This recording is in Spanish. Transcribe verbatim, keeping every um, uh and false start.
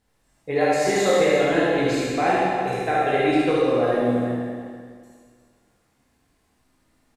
El acceso peatonal principal está previsto por la Av.